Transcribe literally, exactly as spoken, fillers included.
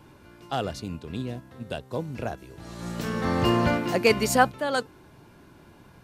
A la sintonia de Com Ràdio. Aquest dissabte la